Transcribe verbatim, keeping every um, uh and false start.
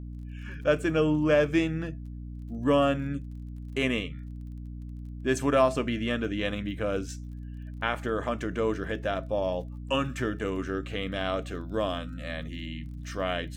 That's an eleven-run inning. This would also be the end of the inning because after Hunter Dozier hit that ball, Hunter Dozier came out to run, and he tried